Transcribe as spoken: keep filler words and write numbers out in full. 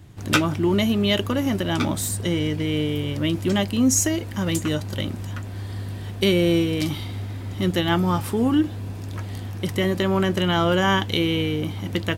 Tenemos lunes y miércoles, entrenamos eh, de veintiuno a quince a veintidós treinta. Eh, entrenamos a full. Este año tenemos una entrenadora eh, espectacular.